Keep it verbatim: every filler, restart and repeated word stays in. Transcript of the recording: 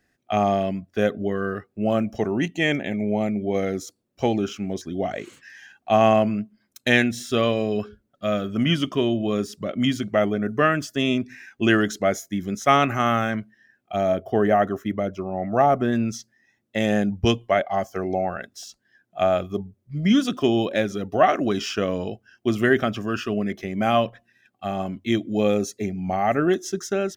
um, that were one Puerto Rican and one was Polish, mostly white. Um, and so uh, the musical was by, music by Leonard Bernstein, lyrics by Stephen Sondheim, uh, choreography by Jerome Robbins, and book by Arthur Lawrence. Uh, the musical as a Broadway show was very controversial when it came out. Um, it was a moderate success